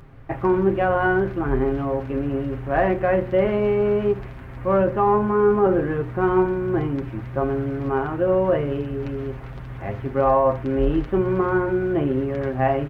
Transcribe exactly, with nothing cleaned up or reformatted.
Kom Galasman och min sverk I say, for I saw my mother to come, and she's coming miles away. Has she brought me some money, or has